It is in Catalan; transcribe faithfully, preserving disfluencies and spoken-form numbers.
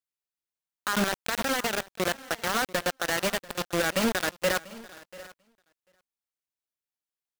Amb l'esclat de la Guerra Civil espanyola desaparegué definitivament de l'esfera pública.